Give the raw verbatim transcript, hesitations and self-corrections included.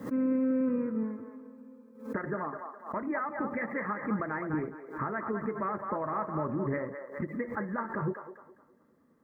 तर्जमा, और ये आपको कैसे हाकिम बनाएंगे हालांकि उनके पास तौरात मौजूद है जिसमें अल्लाह का हुक्म